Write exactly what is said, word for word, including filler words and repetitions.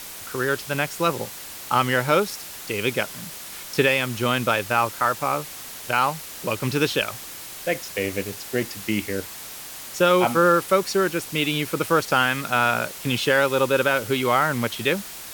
career to the next level. I'm your host, David Gutman. Today I'm joined by Val Karpov. Val, welcome to the show. Thanks, David. It's great to be here. So um, for folks who are just meeting you for the first time, uh, can you share a little bit about who you are and what you do?